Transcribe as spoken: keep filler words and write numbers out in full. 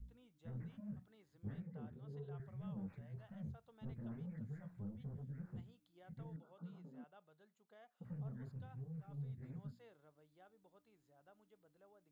इतनी जल्दी अपनी ज़िम्मेदारियों से लापरवाह हो जाएगा, ऐसा तो मैंने कभी तसव्वुर भी नहीं किया था। वो बहुत ही ज़्यादा बदल चुका है और उसका काफ़ी दिनों से रवैया भी बहुत ही ज़्यादा मुझे बदला हुआ